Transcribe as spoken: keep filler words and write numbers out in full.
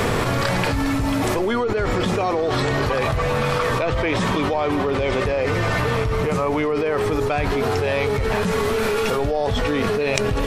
So we were there for Scuddles today. That's basically why we were there today. You know, we were there for the banking thing, or the Wall Street thing.